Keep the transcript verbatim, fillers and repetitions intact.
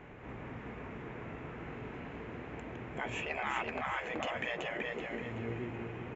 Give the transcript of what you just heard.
Афина, Афина, Википедия.